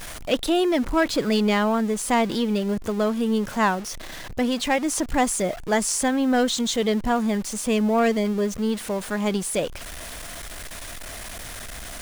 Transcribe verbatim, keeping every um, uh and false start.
It came importantly now on this sad evening with the low-hanging clouds, but he tried to suppress it, lest some emotion should impel him to say more than was needful for Hetty's sake.